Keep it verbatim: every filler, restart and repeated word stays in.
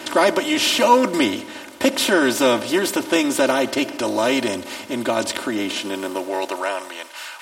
Scribe, but you showed me pictures of here's the things that I take delight in, in God's creation and in the world around me. And